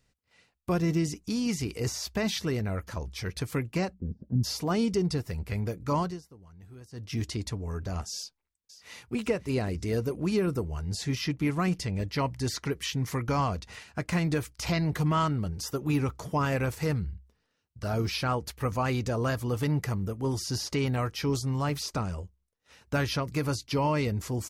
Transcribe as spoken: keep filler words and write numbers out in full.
But it is easy, especially in our culture, to forget and slide into thinking that God is the one who has a duty toward us. We get the idea that we are the ones who should be writing a job description for God, a kind of Ten Commandments that we require of Him. Thou shalt provide a level of income that will sustain our chosen lifestyle. Thou shalt give us joy and fulfill